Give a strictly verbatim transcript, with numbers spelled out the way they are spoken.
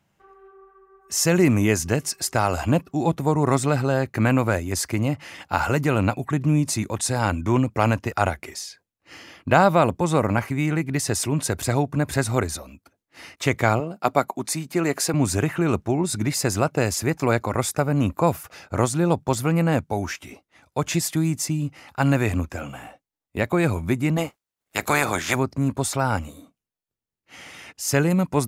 Selim jezdec stál hned u otvoru rozlehlé kmenové jeskyně a hleděl na uklidňující oceán dun planety Arrakis. Dával pozor na chvíli, kdy se slunce přehoupne přes horizont. Čekal a pak ucítil, jak se mu zrychlil puls, když se zlaté světlo jako roztavený kov rozlilo po zvlněné poušti, očišťující a nevyhnutelné. Jako jeho vidiny, jako jeho životní poslání. Selim pozdravil